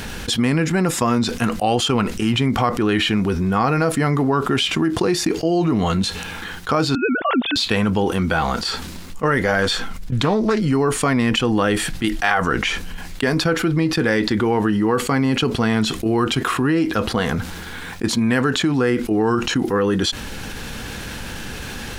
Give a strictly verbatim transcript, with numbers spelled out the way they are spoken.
It's management of funds and also an aging population with not enough younger workers to replace the older ones causes a sustainable imbalance. All right, guys, don't let your financial life be average. Get in touch with me today to go over your financial plans or to create a plan. It's never too late or too early to start.